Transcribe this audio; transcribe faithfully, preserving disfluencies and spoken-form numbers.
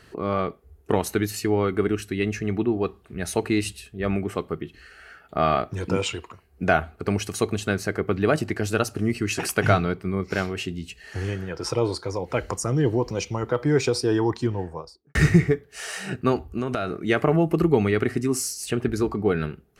э, просто без всего, говорил, что я ничего не буду, вот у меня сок есть, я могу сок попить. А, это ошибка. Да, потому что в сок начинают всякое подливать, и ты каждый раз принюхиваешься к стакану, это ну прям вообще дичь. Не-не, ты сразу сказал, так, пацаны, вот, значит, мое копье, сейчас я его кину в вас. Ну, ну да, я пробовал по-другому, я приходил с чем-то безалкогольным.